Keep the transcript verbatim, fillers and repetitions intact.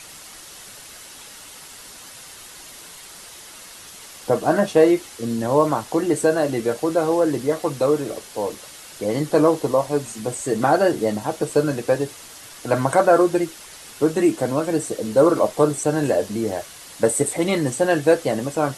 طب انا شايف ان هو مع كل سنة اللي بياخدها هو اللي بياخد دوري الابطال. يعني انت لو تلاحظ بس ما عدا يعني حتى السنة اللي فاتت لما خدها رودري. رودري كان واخد الس- دوري الابطال السنة اللي قبليها. بس في حين ان السنة اللي فاتت يعني مثلا